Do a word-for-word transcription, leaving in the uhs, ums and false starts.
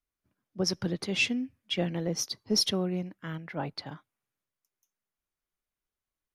was a politician, journalist, historian and writer.